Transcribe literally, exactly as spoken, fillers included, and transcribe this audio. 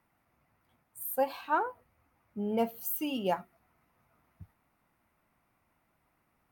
صحة نفسية.